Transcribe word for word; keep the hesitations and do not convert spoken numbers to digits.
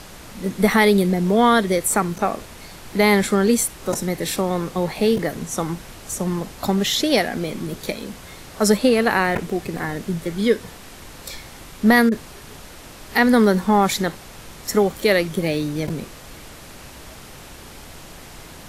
det här är ingen memoar, det är ett samtal. Det är en journalist då som heter Sean O'Hagan som, som konverserar med Nick Cave. Alltså hela är, boken är en intervju. Men även om den har sina tråkigare grejer med